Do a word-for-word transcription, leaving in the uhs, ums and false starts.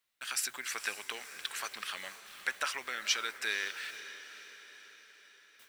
איך הסיכוי לפטר אותו בתקופת מלחמה? בטח לא בממשלת...